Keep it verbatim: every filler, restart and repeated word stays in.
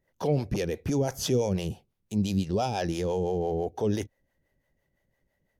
compiere più azioni individuali o collettive